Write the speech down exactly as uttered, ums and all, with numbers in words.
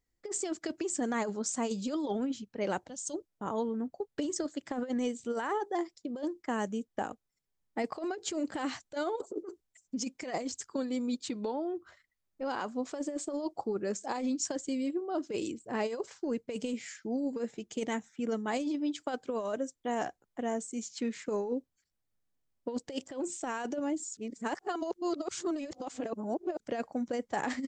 Porque assim, eu fico pensando, ah, eu vou sair de longe pra ir lá pra São Paulo, não compensa eu ficar vendo eles lá da arquibancada e tal. Aí, como eu tinha um cartão de crédito com limite bom, eu, ah, vou fazer essa loucura. A gente só se vive uma vez. Aí eu fui, peguei chuva, fiquei na fila mais de vinte e quatro horas pra, pra assistir o show. Voltei cansada, mas acabou o show no YouTube pra completar.